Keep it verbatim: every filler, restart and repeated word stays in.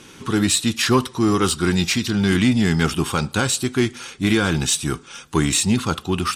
провести четкую разграничительную линию между фантастикой и реальностью, пояснив, откуда что